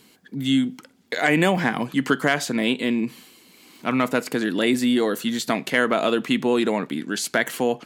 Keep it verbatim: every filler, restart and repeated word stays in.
you, I know how you procrastinate, and I don't know if that's because you're lazy or if you just don't care about other people. You don't want to be respectful.